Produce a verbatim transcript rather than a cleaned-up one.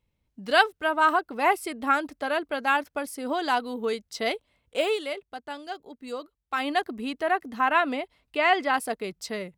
द्रव प्रवाहक वैह सिद्धान्त तरल पदार्थ पर सेहो लागू होइत छै, एहि लेल पतंगक उपयोग पानिक भीतरक धारामे कयल जा सकैत छै।